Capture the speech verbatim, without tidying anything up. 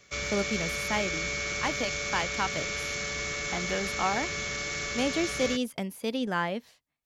Filipino society, I picked five topics. And those are major cities and city life,